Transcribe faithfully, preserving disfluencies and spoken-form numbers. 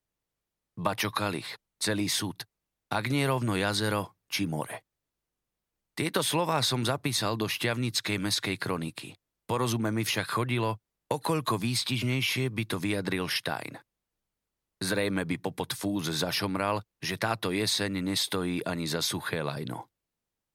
Ba čo kalich, celý súd, ak nie rovno jazero či more. Tieto slová som zapísal do šťavnickej mestskej kroniky. Porozume mi však chodilo, okoľko výstižnejšie by to vyjadril Stein. Zrejme by popod fúz zašomral, že táto jeseň nestojí ani za suché lajno.